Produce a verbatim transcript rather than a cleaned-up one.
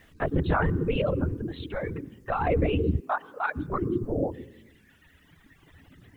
as the giant reeled under the stroke, Guy raised his battle axe once more.